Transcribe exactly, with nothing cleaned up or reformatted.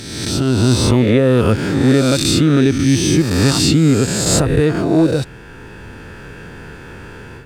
incendiaire, où les maximes les plus subversives sapaient audacieuses.